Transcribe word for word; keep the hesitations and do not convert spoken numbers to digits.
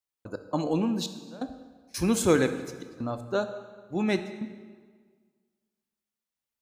Ama onun dışında şunu söylemiştik geçen hafta. Bu metin